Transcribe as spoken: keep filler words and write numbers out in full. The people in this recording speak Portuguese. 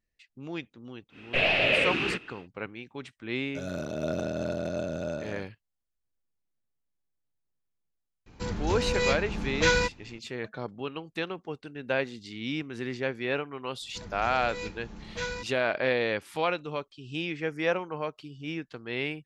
Muito, muito, muito. É só musicão. Pra mim, Coldplay. Uh... É. Poxa, várias vezes. A gente acabou não tendo a oportunidade de ir, mas eles já vieram no nosso estado, né? Já, é, fora do Rock in Rio, já vieram no Rock in Rio também.